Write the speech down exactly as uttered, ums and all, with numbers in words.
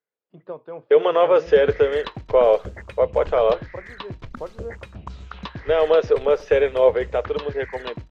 Então, tem um Tem uma nova também. série também. Qual? Pode falar. Pode dizer, pode dizer. Não, uma, uma série nova aí que tá todo mundo recomendando.